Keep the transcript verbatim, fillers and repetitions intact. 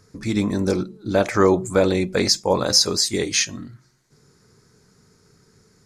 competing in the Latrobe Valley Baseball Association.